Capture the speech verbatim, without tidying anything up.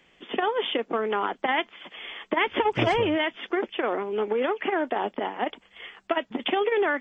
fellowship or not. That's that's okay. That's, right. That's scriptural. We don't care about that. But the children are